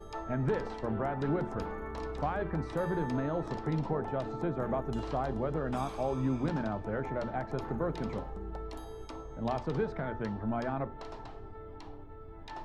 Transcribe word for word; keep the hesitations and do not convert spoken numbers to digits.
And this from Bradley Whitford. Five conservative male Supreme Court justices are about to decide whether or not all you women out there should have access to birth control. And lots of this kind of thing from Ayanna